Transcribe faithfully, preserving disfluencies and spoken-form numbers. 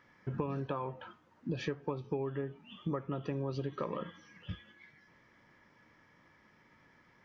It burnt out, the ship was boarded, but nothing was recovered.